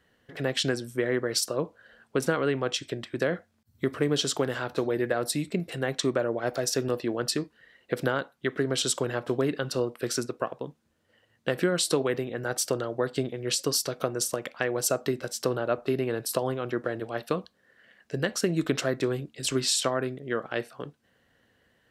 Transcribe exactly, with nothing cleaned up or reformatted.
connection is very, very slow, there's not really much you can do there. You're pretty much just going to have to wait it out. So you can connect to a better Wi-Fi signal if you want to. If not, you're pretty much just going to have to wait until it fixes the problem. Now, if you are still waiting and that's still not working and you're still stuck on this like iOS update that's still not updating and installing on your brand new iPhone, the next thing you can try doing is restarting your iPhone.